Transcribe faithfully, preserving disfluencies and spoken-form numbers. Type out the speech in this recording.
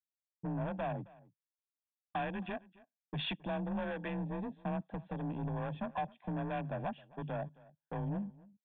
bunlara dahil. Ayrıca ışıklandırma ve benzeri sanat tasarımı ile uğraşan alt kümeler de var. Bu da oyunun